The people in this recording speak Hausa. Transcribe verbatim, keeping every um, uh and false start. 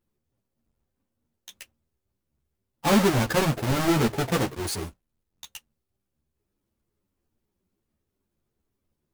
Audu na karin kumallo da koko da ƙosai.